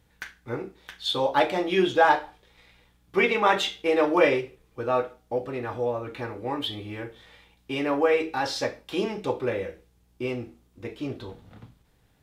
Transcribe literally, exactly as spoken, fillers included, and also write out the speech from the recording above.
Mm? So I can use that pretty much in a way, without opening a whole other can of worms in here, in a way as a quinto player in the quinto.